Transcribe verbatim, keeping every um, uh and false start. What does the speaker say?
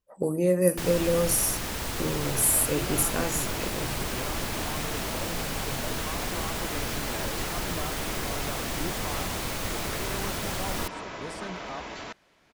Jugué desde los, no sé, quizás eh,